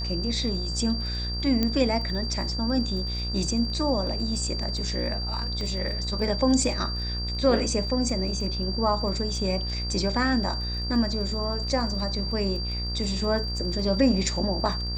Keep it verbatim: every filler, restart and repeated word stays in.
肯定是已经对于未来可能产生的问题已经做了一些的，就是啊，就是所谓的风险啊，做了一些风险的一些评估啊，或者说一些解决方案的。那么就是说这样子的话，就会就是说怎么说叫未雨绸缪吧。